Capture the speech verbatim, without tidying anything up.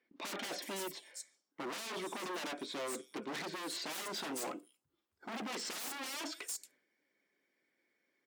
podcast feeds. But while I was recording that episode, the Blazers signed someone. Who did they sign, you ask?